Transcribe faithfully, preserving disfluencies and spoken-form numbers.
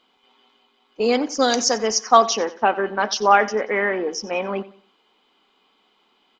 The influence of this culture covered much larger areas, mainly